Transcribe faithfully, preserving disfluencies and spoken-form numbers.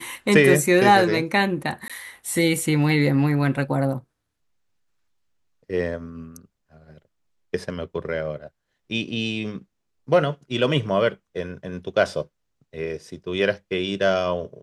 En tu Sí, sí, sí, ciudad, me sí. encanta. Sí, sí, muy bien, muy buen recuerdo. Em, a ver, ¿qué se me ocurre ahora? Y, y, bueno, y lo mismo, a ver, en, en tu caso, eh, si tuvieras que ir a un